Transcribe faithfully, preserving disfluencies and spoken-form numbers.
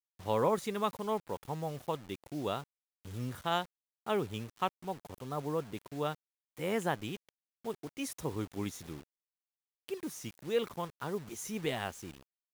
হৰৰ চিনেমাখনৰ প্ৰথম অংশত দেখুওৱা হিংসা আৰু হিংসাত্মক ঘটনাবোৰত দেখুওৱা তেজ আদিত মই অতিষ্ঠ হৈ পৰিছিলোঁ। কিন্তু ছিকুৱেলখন আৰু বেছি বেয়া আছিল।